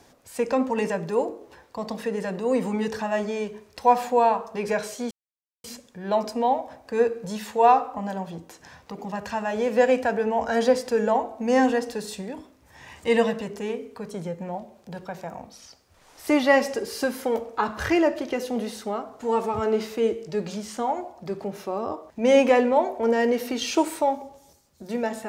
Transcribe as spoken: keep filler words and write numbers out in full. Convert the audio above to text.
C'est comme pour les abdos. Quand on fait des abdos, il vaut mieux travailler trois fois l'exercice lentement que dix fois en allant vite. Donc on va travailler véritablement un geste lent, mais un geste sûr, et le répéter quotidiennement de préférence. Ces gestes se font après l'application du soin pour avoir un effet de glissant, de confort, mais également on a un effet chauffant du massage